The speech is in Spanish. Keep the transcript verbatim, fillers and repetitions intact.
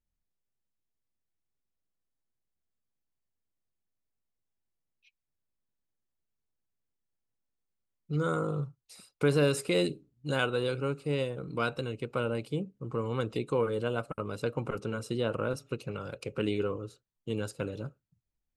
No, pero sabes que la verdad yo creo que voy a tener que parar aquí por un momentico, voy a ir a la farmacia a comprarte una silla de ruedas porque no, qué peligro y una escalera.